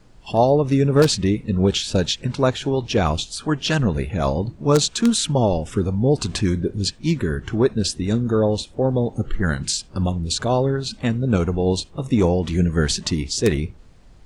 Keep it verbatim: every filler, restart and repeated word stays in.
hall of the university, in which such intellectual jousts were generally held, was too small for the multitude that was eager to witness the young girl's formal appearance among the scholars and the notables of the old university city.